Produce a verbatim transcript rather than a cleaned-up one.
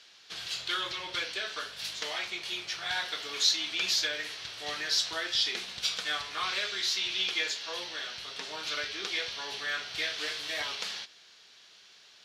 they're a little bit different. So I can keep track of those C V settings on this spreadsheet. Now, not every C V gets programmed, but the ones that I do get programmed get written down.